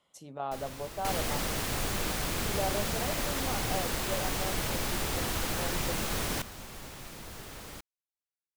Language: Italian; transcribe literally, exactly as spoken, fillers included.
Si vada a votare, ma il referendum è veramente